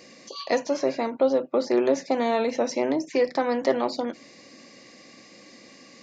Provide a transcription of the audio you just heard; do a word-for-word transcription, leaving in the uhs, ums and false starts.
Estos ejemplos de posibles generalizaciones ciertamente no son